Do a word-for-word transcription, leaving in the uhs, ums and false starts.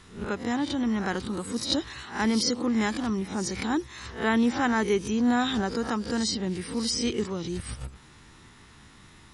mpampianatra any amin'ny ambaratonga fototra any amin'ny sekoly miankina amin'ny fanjakana raha ny fanadihadiana natao tamin'ny taona sivy ambin'ny folo sy roa arivo.